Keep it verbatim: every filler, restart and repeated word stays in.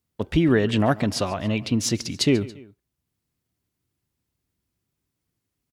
Pea Ridge in Arkansas in eighteen sixty-two.